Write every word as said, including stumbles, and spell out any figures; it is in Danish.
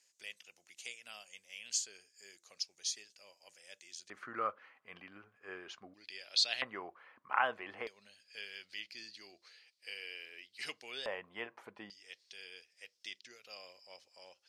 blandt republikanere en anelse øh, kontroversielt at, at være det, så det fylder en lille øh, smule der. Og så er han jo meget velhavende, øh, hvilket jo, øh, jo både er en hjælp, fordi at, øh, at det er dyrt at, at, at